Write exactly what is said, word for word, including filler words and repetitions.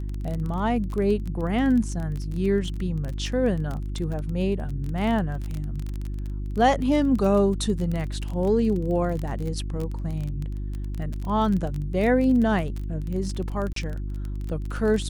and my great-grandson's years be mature enough to have made a man of him, let him go to the next holy war that is proclaimed, and on the very night of his departure the curse